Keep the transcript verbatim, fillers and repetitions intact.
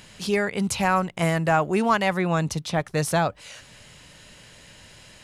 here in town, and uh, we want everyone to check this out.